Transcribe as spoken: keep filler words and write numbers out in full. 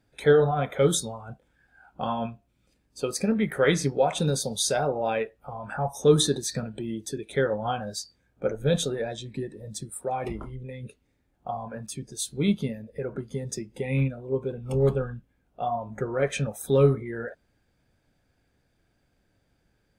Carolina coastline. Um, so it's going to be crazy watching this on satellite, um, how close it is going to be to the Carolinas. But eventually, as you get into Friday evening, um, into this weekend, it'll begin to gain a little bit of northern um, directional flow here.